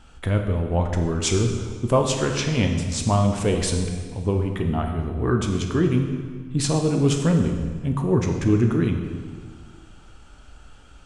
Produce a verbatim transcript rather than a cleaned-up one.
Gabriel walked towards her with outstretched hands and smiling face, and although he could not hear the words of his greeting, he saw that it was friendly and cordial to a degree.